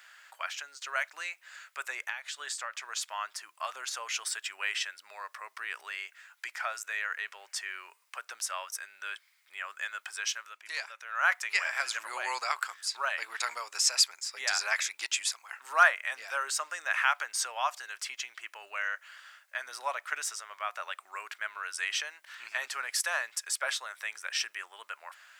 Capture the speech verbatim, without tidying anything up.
questions directly, but they actually start to respond to other social situations more appropriately because they are able to put themselves in the you know, in the position of the people yeah. that they're interacting yeah, with. Yeah, it has real-world outcomes. Right. Like we were talking about with assessments. Like, yeah. does it actually get you somewhere? Right, and yeah. there is something that happens so often of teaching people where, and there's a lot of criticism about that, like, rote memorization, mm-hmm. and to an extent, especially in things that should be a little bit more